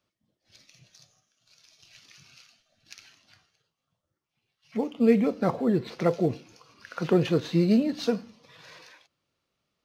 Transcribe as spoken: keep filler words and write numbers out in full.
Вот он идет, находит строку, которая начинается с единицы.